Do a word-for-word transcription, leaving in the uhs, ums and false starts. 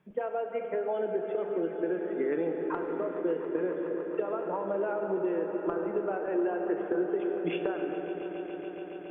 جواد یک حیوان بسیار پر استرسیه، یعنی حساس به استرس. جواد حامله هم بوده، مزید بر علت استرسش بیشتر میشه.